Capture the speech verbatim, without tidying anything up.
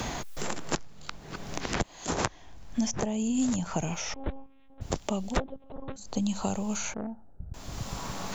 Настроение хорошо, погода просто нехорошая.